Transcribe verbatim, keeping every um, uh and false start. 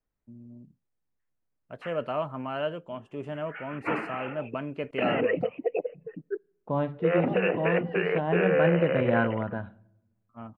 हम्म, अच्छा ये बताओ, हमारा जो कॉन्स्टिट्यूशन है वो कौन से साल में बन के तैयार हुआ था? कॉन्स्टिट्यूशन कौन से साल में बन के तैयार हुआ था? हाँ।